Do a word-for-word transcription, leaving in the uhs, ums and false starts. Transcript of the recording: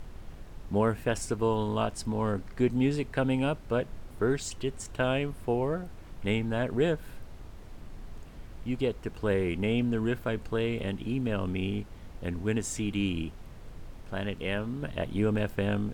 More festival and lots more good music coming up, but first it's time for Name That Riff. You get to play Name the Riff I Play and email me and win a C D. Planet M at U M F M